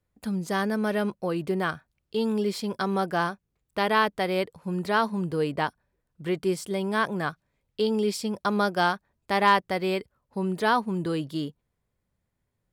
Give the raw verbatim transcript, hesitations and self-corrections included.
ꯊꯨꯝꯖꯥꯅ ꯃꯔꯝ ꯑꯣꯏꯗꯨꯅ ꯏꯪ ꯂꯤꯁꯤꯡ ꯑꯃꯒ ꯇꯔꯥꯇꯔꯦꯠ ꯍꯨꯝꯗ꯭ꯔꯥꯍꯨꯝꯗꯣꯢꯗ ꯕ꯭ꯔꯤꯇꯤꯁ ꯂꯩꯉꯥꯛꯅ ꯏꯪ ꯂꯤꯁꯤꯡ ꯑꯃꯒ ꯇꯔꯥꯇꯔꯦꯠ ꯍꯨꯝꯗ꯭ꯔꯥꯍꯨꯝꯗꯣꯢꯒꯤ